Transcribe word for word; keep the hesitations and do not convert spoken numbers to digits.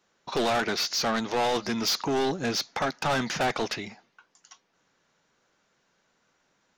Local artists are involved in the school as part-time faculty.